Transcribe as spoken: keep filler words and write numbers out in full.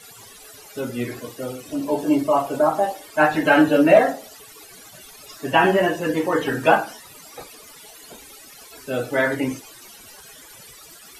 So beautiful. So some opening thoughts about that. That's your danjan there. The danjan, as I said before, it's your gut. So it's where everything's